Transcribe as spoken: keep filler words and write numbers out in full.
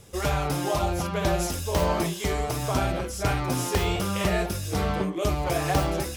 Around what's best for you, find out fantasy. If you look for help to